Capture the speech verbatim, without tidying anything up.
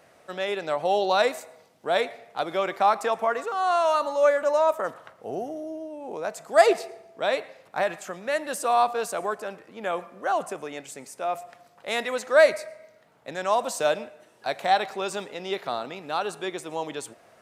made in their whole life, right? I would go to cocktail parties. Oh, I'm a lawyer at a law firm. Oh, that's great, right? I had a tremendous office. I worked on, you know, relatively interesting stuff, and it was great. And then all of a sudden, a cataclysm in the economy, not as big as the one we just